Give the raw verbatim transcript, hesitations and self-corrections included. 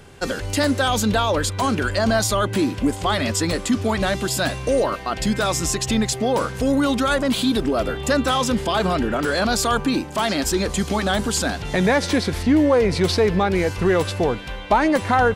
ten thousand dollars under M S R P with financing at two point nine percent, or a two thousand sixteen Explorer, four-wheel drive and heated leather, ten thousand five hundred dollars under M S R P, financing at two point nine percent. And that's just a few ways you'll save money at Three Oaks Ford. Buying a car